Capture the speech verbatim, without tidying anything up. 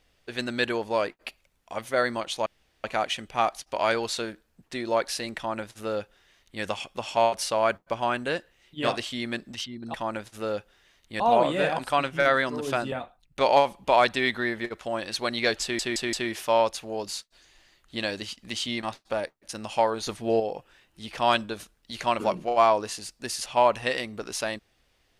within the middle of like I very much like like action packed, but I also do like seeing kind of the you know the the hard side behind it. You know, Yeah. the human the human kind of the you know Oh part of it. yeah, I'm kind of absolutely. very on the Always, fence. yeah. But of, but I do agree with your point is when you go too too too too far towards you know the the human aspect and the horrors of war, you kind of you kind of like wow this is this is hard hitting, but at the same